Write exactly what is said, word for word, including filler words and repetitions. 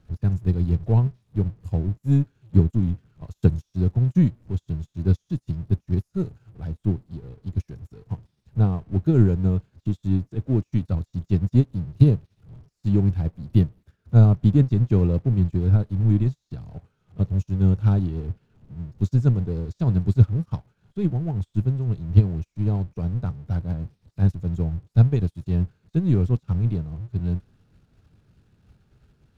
这样子的一个眼光，用投资有助于啊省时的工具或省时的事情的决策来做一个选择哈。那我个人呢，其实在过去早期剪接影片是用一台笔电，那笔电剪久了，不免觉得它荧幕有点小，那同时呢，它也嗯不是这么的效能不是很好，所以往往十分钟的影片，我需要转档大概三十分钟，三倍的时间，甚至有的时候长一点哦，可能